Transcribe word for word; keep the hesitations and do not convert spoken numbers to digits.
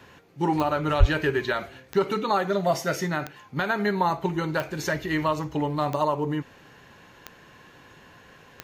qurumlara müraciət edəcəm. Götürdün Aydının vasitəsilə mənə min manat pul göndərtdirirsən ki, Eyvazın pulundan da ala bu min